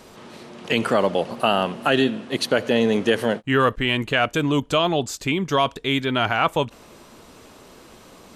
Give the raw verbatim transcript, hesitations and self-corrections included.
Incredible. Um, I didn't expect anything different. European captain Luke Donald's team dropped eight and a half of